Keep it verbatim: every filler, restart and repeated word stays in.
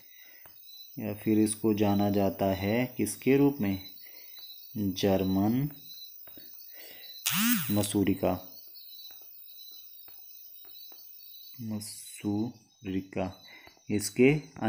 या फिर इसको जाना जाता है किसके रूप में, जर्मन मसूरिका, मसूरिका। इसके